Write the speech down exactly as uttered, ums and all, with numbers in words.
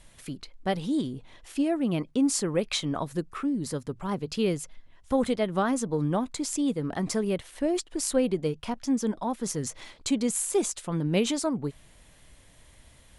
feet, but he, fearing an insurrection of the crews of the privateers, thought it advisable not to see them until he had first persuaded their captains and officers to desist from the measures on which